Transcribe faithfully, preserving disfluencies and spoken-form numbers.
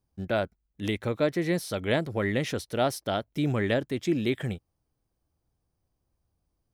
म्हणटात, लेखकाचें जें सगळ्यांत व्हडलें शस्त्र आसता ती म्हणल्यार तेची लेखणी.